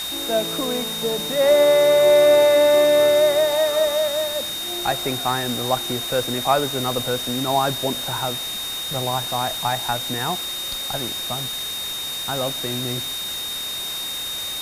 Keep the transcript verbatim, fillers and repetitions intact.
The quick, the dead. I think I am the luckiest person. If I was another person, you know, I'd want to have the life I, I have now. I think it's fun. I love being me.